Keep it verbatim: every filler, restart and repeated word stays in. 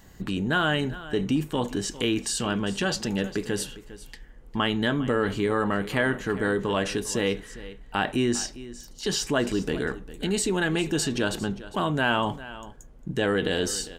be nine. The default is eight, so I'm adjusting it because my number here, or my character variable I should say, uh, is just slightly bigger. And you see when I make this adjustment, well now, there it is.